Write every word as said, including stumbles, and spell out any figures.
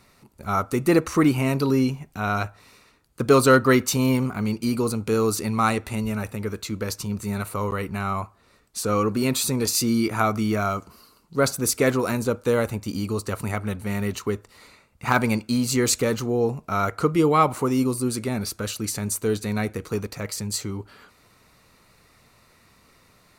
Uh, they did it pretty handily. Uh, the Bills are a great team. I mean, Eagles and Bills, in my opinion, I think are the two best teams in the N F L right now. So it'll be interesting to see how the uh, rest of the schedule ends up there. I think the Eagles definitely have an advantage with having an easier schedule. Uh, could be a while before the Eagles lose again, especially since Thursday night they play the Texans, who